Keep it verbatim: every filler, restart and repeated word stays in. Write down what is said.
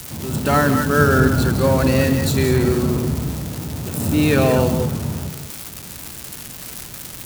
Those darn birds are going into the field